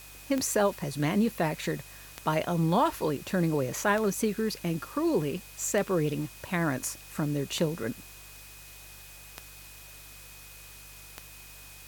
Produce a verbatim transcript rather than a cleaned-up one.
himself has manufactured by unlawfully turning away asylum seekers and cruelly separating parents from their children.